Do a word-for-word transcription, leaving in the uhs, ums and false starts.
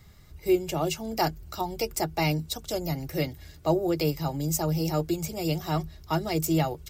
勸阻衝突、抗擊疾病、促進人權、保護地球免受氣候變遷嘅影響、捍衛自由、